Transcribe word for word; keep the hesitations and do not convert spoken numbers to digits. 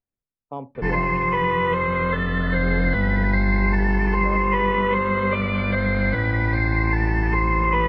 Thump'tır yani.